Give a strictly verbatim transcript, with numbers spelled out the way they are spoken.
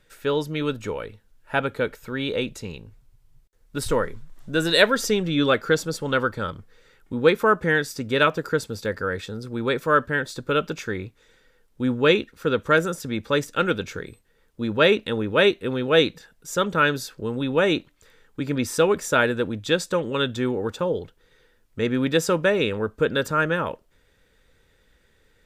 fills me with joy. Habakkuk three eighteen. The story. Does it ever seem to you like Christmas will never come? We wait for our parents to get out the Christmas decorations. We wait for our parents to put up the tree. We wait for the presents to be placed under the tree. We wait and we wait and we wait. Sometimes when we wait, we can be so excited that we just don't want to do what we're told. Maybe we disobey and we're put in a timeout.